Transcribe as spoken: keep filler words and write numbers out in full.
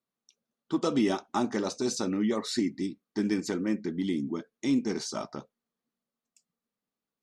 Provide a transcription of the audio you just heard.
Tuttavia anche la stessa New York City, tendenzialmente bilingue, è interessata.